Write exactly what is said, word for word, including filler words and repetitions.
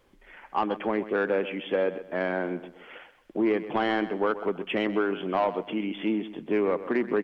on the twenty-third, as you said, and we had planned to work with the chambers and all the T D Cs to do a pretty big